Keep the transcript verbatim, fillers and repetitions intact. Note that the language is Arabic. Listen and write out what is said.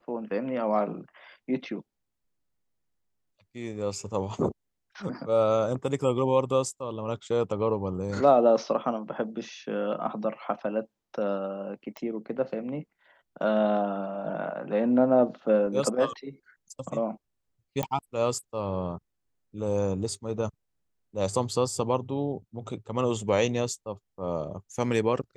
فون فاهمني، او على اليوتيوب. اكيد يا اسطى طبعا. فانت ليك تجربه برضه يا اسطى ولا مالكش اي تجارب ولا ايه؟ لا لا الصراحة انا ما بحبش آه، احضر حفلات آه، كتير وكده فاهمني. آه لان انا ب- يا اسطى بطبيعتي. يا اسطى في اه. في حفله يا اسطى ل- اللي اسمه ايه ده، لعصام صاصا برضو، ممكن كمان اسبوعين يا اسطى في في فاميلي بارك.